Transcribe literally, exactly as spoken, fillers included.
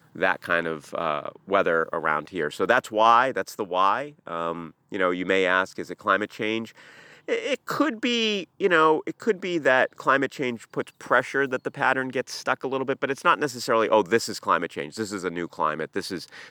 that kind of uh, weather around here. So that's why, that's the why. Um, you know, you may ask, is it climate change? It, it could be, you know, it could be that climate change puts pressure that the pattern gets stuck a little bit, but it's not necessarily, oh, this is climate change. This is a new climate. This is